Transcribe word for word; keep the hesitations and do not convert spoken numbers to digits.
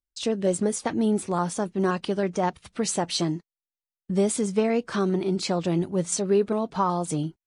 Strabismus, that means loss of binocular depth perception. This is very common in children with cerebral palsy,